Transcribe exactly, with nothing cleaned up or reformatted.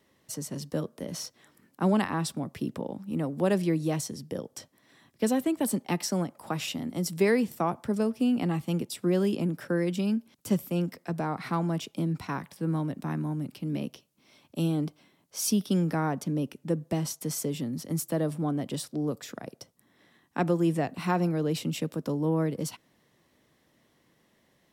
has built this. I want to ask more people, you know, what have your yeses built? Because I think that's an excellent question. It's very thought-provoking, and I think it's really encouraging to think about how much impact the moment by moment can make, and seeking God to make the best decisions instead of one that just looks right. I believe that having a relationship with the Lord is